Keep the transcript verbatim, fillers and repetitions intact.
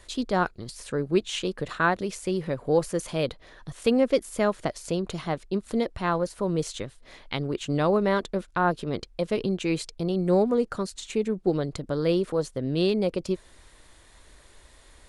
pitchy darkness through which she could hardly see her horse's head, a thing of itself that seemed to have infinite powers for mischief, and which no amount of argument ever induced any normally constituted woman to believe was the mere negative